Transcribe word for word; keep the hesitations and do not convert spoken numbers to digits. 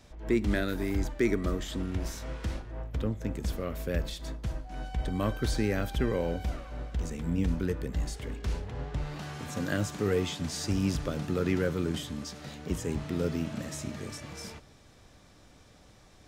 Big melodies, big emotions. I don't think it's far-fetched. Democracy, after all, is a mere blip in history. It's an aspiration seized by bloody revolutions. It's a bloody, messy business.